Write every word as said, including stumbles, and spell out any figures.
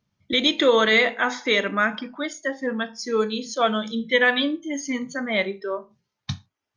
L'editore afferma che queste affermazioni sono interamente senza merito.